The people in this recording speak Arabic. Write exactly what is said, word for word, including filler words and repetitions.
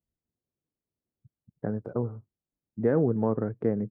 كانت أول دي أول مرة كانت